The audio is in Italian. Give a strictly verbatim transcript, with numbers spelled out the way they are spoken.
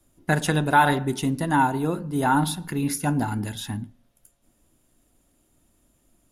Per celebrare il bicentenario di Hans Christian Andersen.